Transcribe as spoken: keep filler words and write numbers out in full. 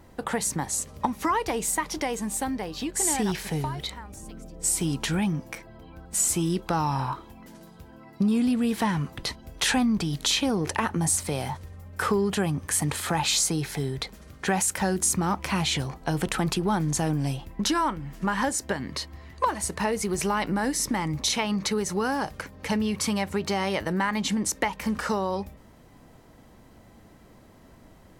for Christmas. On Fridays, Saturdays and Sundays you can earn up to five pounds sixty. Sea Drink. Sea Bar. Newly revamped, trendy, chilled atmosphere. Cool drinks and fresh seafood. Dress code smart casual, over twenty-ones only. John, my husband. Well, I suppose he was like most men, chained to his work, commuting every day at the management's beck and call.